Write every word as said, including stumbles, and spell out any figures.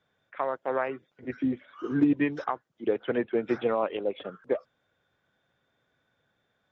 characterize P D P's leading up to the twenty twenty general election. The